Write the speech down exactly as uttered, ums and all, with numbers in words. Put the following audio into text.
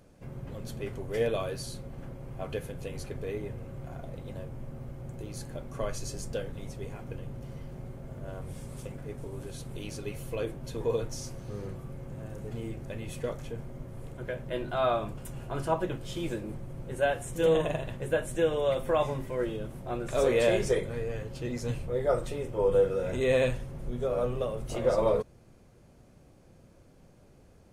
once people realise how different things could be, and uh, you know, these crises don't need to be happening, um, I think people will just easily float towards mm. uh, the new a new structure. Okay, and um, on the topic of cheesing, is that still is that still a problem for you on this? Oh yeah, cheesing. Oh yeah, cheesing. Well, you got the cheese board over there. Yeah, we got a lot of cheese.